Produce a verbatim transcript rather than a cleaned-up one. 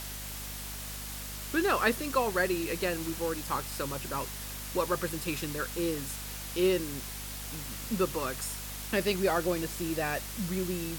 But no, I think already, again, we've already talked so much about what representation there is in the books. I think we are going to see that really